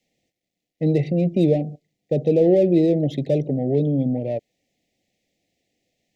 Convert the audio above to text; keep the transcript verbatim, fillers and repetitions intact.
En definitiva, catalogó al video musical como bueno y memorable.